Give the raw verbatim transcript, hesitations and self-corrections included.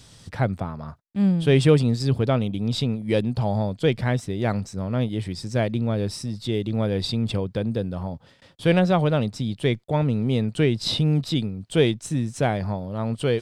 看法嘛。嗯，所以修行是回到你灵性源头、哦、最开始的样子、哦、那也许是在另外的世界、另外的星球等等的、哦、所以那是要回到你自己最光明面、最清净、最自在、哦、然后最